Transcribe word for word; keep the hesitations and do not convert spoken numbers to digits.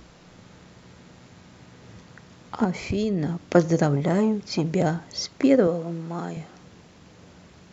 афина поздравляю тебя с первого мая